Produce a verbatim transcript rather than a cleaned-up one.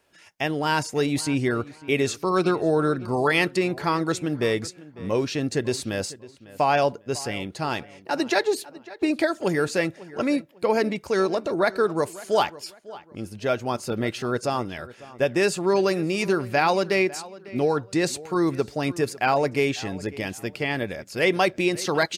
And lastly, you see here, it is further ordered granting Congressman Biggs motion to dismiss, filed the same time. Now, the judge is being careful here, saying, let me go ahead and be clear, let the record reflect, means the judge wants to make sure it's on there, that this ruling neither validates nor disproves the plaintiff's allegations against the candidates. They might be insurrection.